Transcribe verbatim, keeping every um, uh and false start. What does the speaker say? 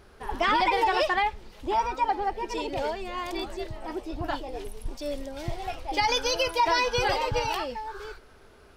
धीरे धीरे चलो सर धीरे धीरे चलो फिर क्या चलो यार जी चलो चली जी की चलाई जी जी